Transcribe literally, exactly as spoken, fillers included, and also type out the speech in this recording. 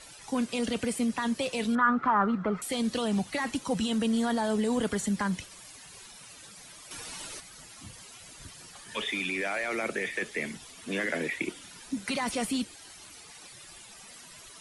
con el representante Hernán Cadavid del Centro Democrático. Bienvenido a la W, representante. Posibilidad de hablar de este tema. Muy agradecido. Gracias. Y